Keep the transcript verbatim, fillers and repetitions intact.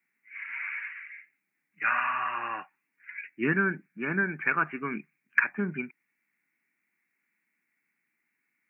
야, 얘는 얘는 제가 지금 같은 빈